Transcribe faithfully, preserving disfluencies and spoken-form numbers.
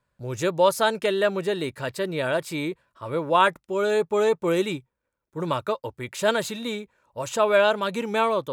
म्हज्या बॉसान केल्ल्या म्हज्या लेखाच्या नियाळाची हांवें वाट पळय पळय पळयली, पूण म्हाका अपेक्षा नाशिल्ली अशा वेळार मागीर मेळ्ळो तो.